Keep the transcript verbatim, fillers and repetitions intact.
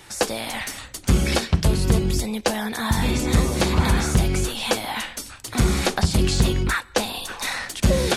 Stare, those lips and your brown eyes and your sexy hair. I'll shake, shake my thing.